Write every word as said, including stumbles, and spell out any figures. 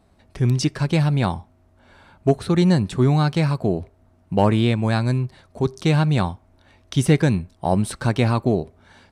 듬직하게 하며 목소리는 조용하게 하고 머리의 모양은 곧게 하며 기색은 엄숙하게 하고